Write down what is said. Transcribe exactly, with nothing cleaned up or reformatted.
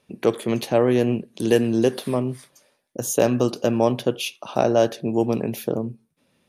Documentarian Lynn Littman assembled a montage highlighting women in film.